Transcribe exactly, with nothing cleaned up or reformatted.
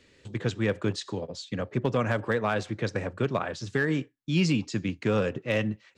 because we have good schools. You know, people don't have great lives because they have good lives. It's very easy to be good. And